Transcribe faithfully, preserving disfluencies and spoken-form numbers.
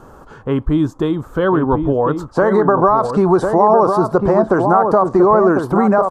A P's Dave Ferry reports. Sergei Bobrovsky was flawless as the Panthers knocked off the Oilers three nothing.